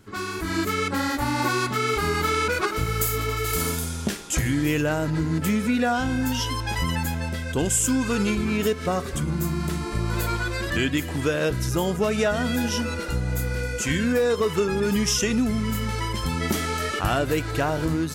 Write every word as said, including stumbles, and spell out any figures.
Tu es l'âme du village, ton souvenir est partout. De découvertes en voyage, tu es revenu chez nous. Avec armes